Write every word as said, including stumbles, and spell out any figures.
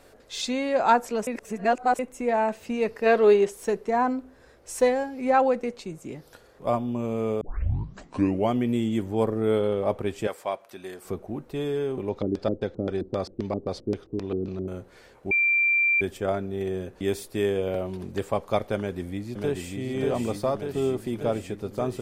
și ați lăsat de atenția fiecărui sătean să ia o decizie. Am că oamenii vor aprecia faptele făcute, localitatea care s-a schimbat aspectul în zece ani este de fapt cartea mea de vizită și am lăsat fiecare cetățean să